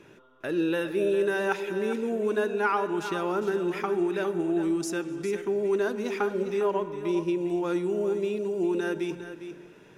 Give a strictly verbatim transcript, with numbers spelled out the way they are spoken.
الذين يحملون العرش ومن حوله يسبحون بحمد ربهم ويؤمنون به